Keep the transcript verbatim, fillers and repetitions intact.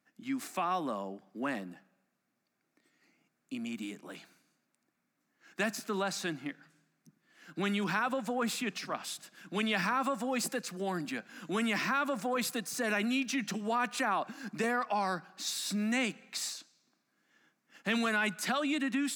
You follow when? Immediately. That's the lesson here. When you have a voice you trust, when you have a voice that's warned you, when you have a voice that said, I need you to watch out, there are snakes. And when I tell you to do